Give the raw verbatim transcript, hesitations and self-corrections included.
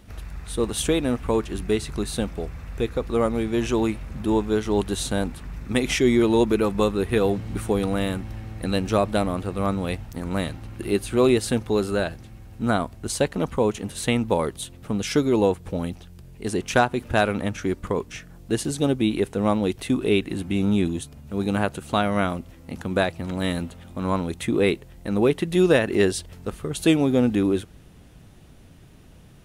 So the straightening approach is basically simple. Pick up the runway visually, do a visual descent, make sure you're a little bit above the hill before you land, and then drop down onto the runway and land. It's really as simple as that. Now, the second approach into Saint Bart's from the Sugarloaf point is a traffic pattern entry approach. This is going to be if the runway two eight is being used, and we're going to have to fly around and come back and land on runway two eight. And the way to do that is, the first thing we're going to do is